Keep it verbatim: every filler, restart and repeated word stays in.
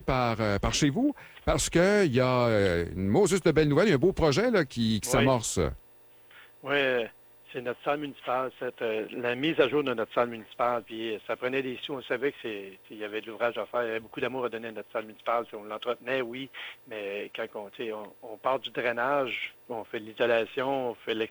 par, euh, par chez vous, parce qu'il y a euh, une Moses de belles nouvelles, il y a un beau projet là, qui, qui oui. s'amorce. Oui, c'est notre salle municipale, cette, euh, la mise à jour de notre salle municipale, puis ça prenait des sous, on savait qu'il y avait de l'ouvrage à faire, il y avait beaucoup d'amour à donner à notre salle municipale, puis on l'entretenait, oui, mais quand on, on, on part du drainage, on fait de l'isolation, on fait